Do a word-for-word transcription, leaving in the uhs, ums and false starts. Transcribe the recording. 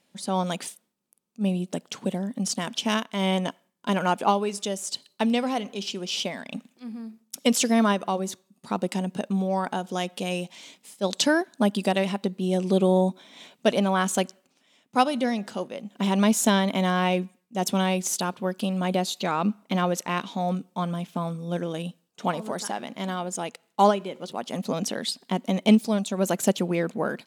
so on like maybe like Twitter and Snapchat. And I don't know, I've always just, I've never had an issue with sharing. Mm-hmm. Instagram, I've always probably kind of put more of like a filter. Like you got to have to be a little, but in the last like, probably during COVID, I had my son and I, that's when I stopped working my desk job and I was at home on my phone literally twenty-four seven. And I was like, all I did was watch influencers. An influencer was like such a weird word.